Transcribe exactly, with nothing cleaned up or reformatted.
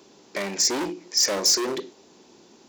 Pansy, Selsun,